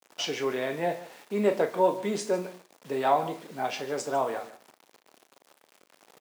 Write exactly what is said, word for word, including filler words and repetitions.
naše življenje in je tako bistven dejavnik našega zdravja.